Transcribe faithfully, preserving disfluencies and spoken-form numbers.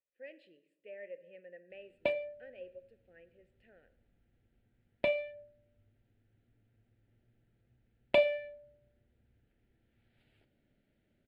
Frenchie stared at him in amazement, unable to find his tongue.